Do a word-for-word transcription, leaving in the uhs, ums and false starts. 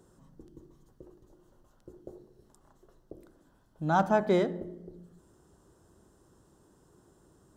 না থাকে